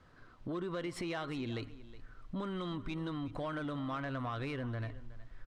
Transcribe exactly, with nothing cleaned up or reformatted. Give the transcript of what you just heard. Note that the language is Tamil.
ஒரு வரிசையாக இல்லை, முன்னும் பின்னும் கோணலும் மாணலுமாக இருந்தன.